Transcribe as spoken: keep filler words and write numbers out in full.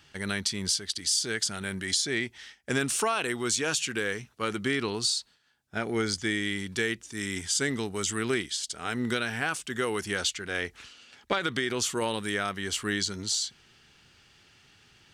back in nineteen sixty-six on N B C. And then Friday was Yesterday by the Beatles. That was the date the single was released. I'm going to have to go with Yesterday by the Beatles for all of the obvious reasons.